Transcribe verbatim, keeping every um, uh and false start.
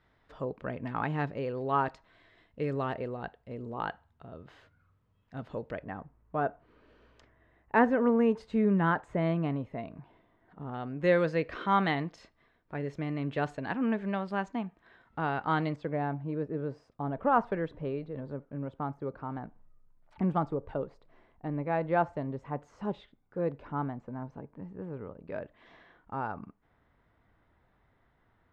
hope right now. I have a lot, a lot, a lot, a lot of, of hope right now. But as it relates to not saying anything, um, there was a comment by this man named Justin. I don't even know his last name. Uh, on Instagram, he was it was on a CrossFitters page, and it was a, in response to a comment, in response to a post. And the guy Justin just had such good comments, and I was like, this, this is really good. Um,